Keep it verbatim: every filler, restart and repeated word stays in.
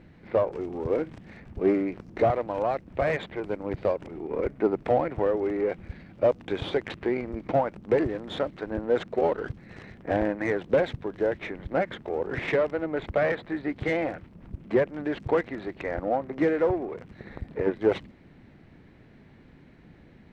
thought we would. We got them a lot faster than we thought we would, to the point where we uh, up to sixteen point billion something in this quarter. And his best projections next quarter, shoving them as fast as he can, getting it as quick as he can, wanting to get it over with, is just